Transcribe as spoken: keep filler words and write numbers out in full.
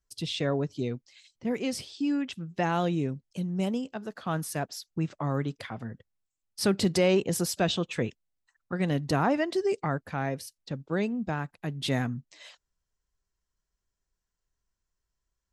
to share with you. There is huge value in many of the concepts we've already covered. So today is a special treat. We're going to dive into the archives to bring back a gem.